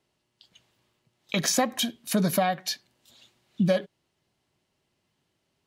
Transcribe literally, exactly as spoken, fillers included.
except for the fact that